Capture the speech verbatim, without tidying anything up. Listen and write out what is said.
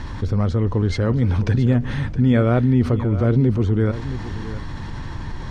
Aquesta marxa al Coliseum i no tenia ni edat, ni facultats, ni possibilitats.